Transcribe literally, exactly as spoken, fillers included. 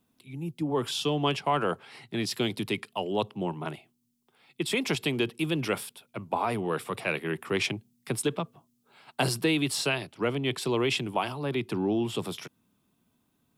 you need to work so much harder, and it's going to take a lot more money. It's interesting that even drift, a byword for category creation, can slip up. As David said, revenue acceleration violated the rules of a